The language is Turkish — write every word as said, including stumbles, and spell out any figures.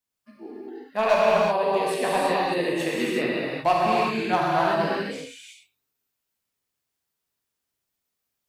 Ya Rabbi eski Hazretleri çekip de bakayım günahlarını demiş.